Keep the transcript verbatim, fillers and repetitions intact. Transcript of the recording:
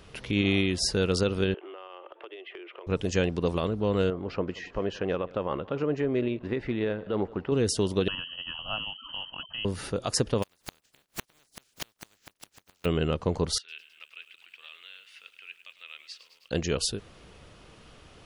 z rezerwy na podjęcie już konkretnych działań budowlanych, bo one muszą być pomieszczenia adaptowane. Także będziemy mieli dwie filie domów kultury, jest to uzgodnione w akceptowanych na konkursy na projekty kulturalne, w których partnerami są N G O sy.